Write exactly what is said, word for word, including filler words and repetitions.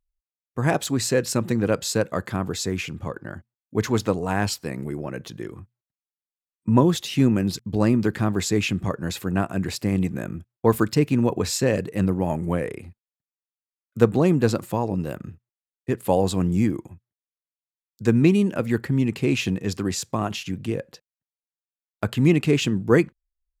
Perhaps we said something that upset our conversation partner, which was the last thing we wanted to do. Most humans blame their conversation partners for not understanding them or for taking what was said in the wrong way. The blame doesn't fall on them. It falls on you. The meaning of your communication is the response you get. A communication breakdown